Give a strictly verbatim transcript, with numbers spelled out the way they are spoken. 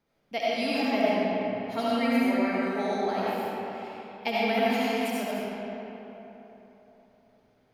that you have been hungry for your whole life, and when the chance of